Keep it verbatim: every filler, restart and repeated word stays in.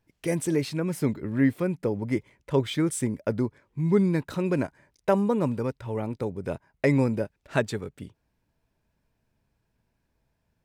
Cancellation ꯑꯃꯁꯨꯡ refund ꯇꯧꯕꯒꯤ ꯊꯧꯁꯤꯜꯁꯤꯡ ꯑꯗꯨ ꯃꯨꯟꯅ ꯈꯪꯕꯅ ꯇꯝꯕ ꯉꯝꯗꯕ ꯊꯧꯔꯥꯡ ꯇꯧꯕꯗ ꯑꯩꯉꯣꯟꯗ ꯊꯥꯖꯕ ꯄꯤ꯫